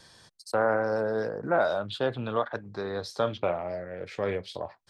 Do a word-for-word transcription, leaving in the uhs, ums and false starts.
فلأ، أنا شايف إن الواحد يستمتع شوية بصراحة.